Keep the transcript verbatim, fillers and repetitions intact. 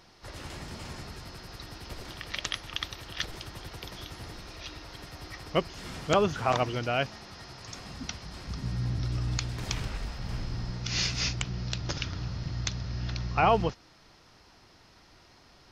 Oops. Well, this helicopter's gonna die. I almost